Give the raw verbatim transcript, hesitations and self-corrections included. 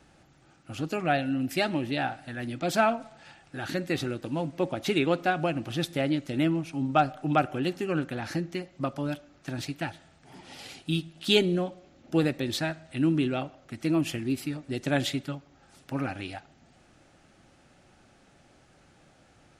Nosotros la anunciamos ya el año pasado, la gente se lo tomó un poco a chirigota. Bueno, pues este año tenemos un, bar, un barco eléctrico en el que la gente va a poder transitar. ¿Y quién no puede pensar en un Bilbao que tenga un servicio de tránsito por la ría?